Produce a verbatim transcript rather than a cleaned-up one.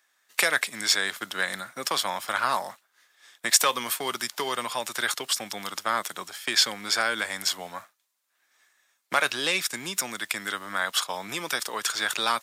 kerk in de zee verdwenen. Dat was wel een verhaal. En ik stelde me voor dat die toren nog altijd rechtop stond onder het water, dat de vissen om de zuilen heen zwommen. Maar het leefde niet onder de kinderen bij mij op school. Niemand heeft ooit gezegd, laat